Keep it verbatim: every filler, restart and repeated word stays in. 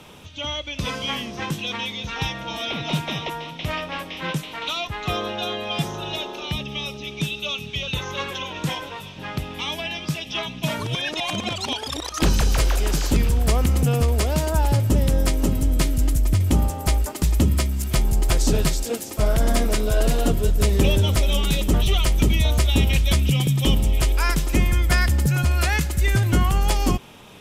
Disturbing the bees, the biggest empire in London. Now come down, Master, let God man think you done barely say jump up. And when them say jump up, we don't wrap up. Yes, you wonder where I've been. I searched to find the love within. No, Master, no, I drop the bass line, make them jump up. I came back to let you know.